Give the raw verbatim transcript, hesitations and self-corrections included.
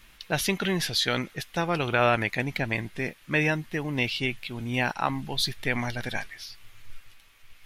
La sincronización estaba lograda mecánicamente mediante un eje que unía ambos sistemas laterales.